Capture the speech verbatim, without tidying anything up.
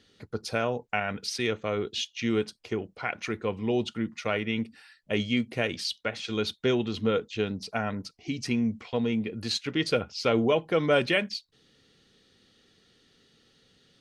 Patel and C F O Stuart Kilpatrick of Lords Group Trading, a U K specialist builders merchant and heating plumbing distributor. So welcome, uh, gents.